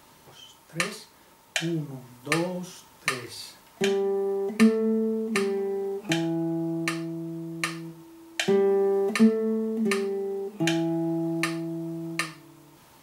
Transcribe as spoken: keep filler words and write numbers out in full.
dos, tres, uno, dos, tres.